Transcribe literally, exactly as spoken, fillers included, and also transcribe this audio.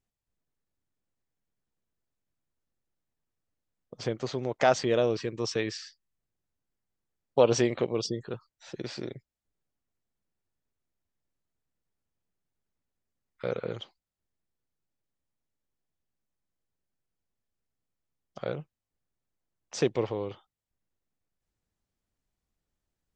doscientos uno casi era doscientos seis. Por cinco por cinco. Sí, sí. A ver, a ver. A ver. Sí, por favor.